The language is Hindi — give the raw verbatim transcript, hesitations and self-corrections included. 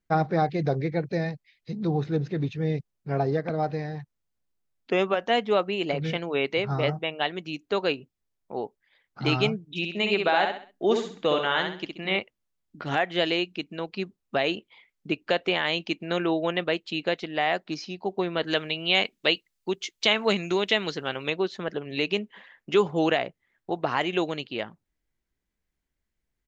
यहाँ पे आके दंगे करते हैं, हिंदू मुस्लिम्स के बीच में लड़ाइयाँ करवाते हैं। तुम्हें पता है जो अभी तुमने इलेक्शन हुए थे वेस्ट हाँ बंगाल में, जीत तो गई वो, लेकिन हाँ जीतने के बाद उस दौरान कितने घर जले, कितनों की भाई दिक्कतें आई, कितनों लोगों ने भाई चीखा चिल्लाया, किसी को कोई मतलब नहीं है भाई। कुछ चाहे वो हिंदू हो चाहे मुसलमान हो, मेरे को उससे मतलब नहीं, लेकिन जो हो रहा है वो बाहरी लोगों ने किया।